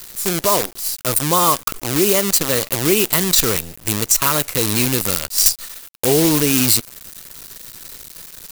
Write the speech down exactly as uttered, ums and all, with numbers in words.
nuts and bolts of Mark re-enter the, re-entering the Metallica universe. All these